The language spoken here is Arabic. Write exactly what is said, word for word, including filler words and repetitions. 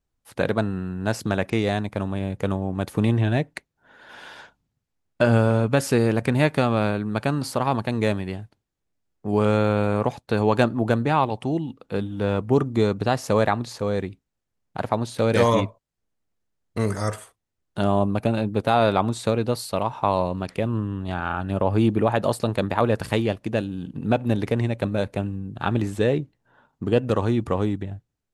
تقريبا ناس ملكية يعني كانوا م- كانوا مدفونين هناك. أه بس لكن هي ك- المكان الصراحة مكان جامد يعني. ورحت هو جنب وجنبيها على طول البرج بتاع السواري، عمود السواري. عارف عمود السواري اكيد. اه. امم عارف. اه المكان بتاع العمود السواري ده الصراحة مكان يعني رهيب. الواحد اصلا كان بيحاول يتخيل كده المبنى اللي كان هنا كان كان عامل ازاي. بجد رهيب رهيب يعني.